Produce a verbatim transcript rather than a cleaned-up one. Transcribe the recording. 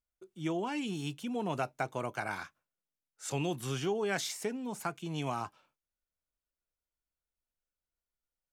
弱い生き物だった頃から、その頭上や視線の先には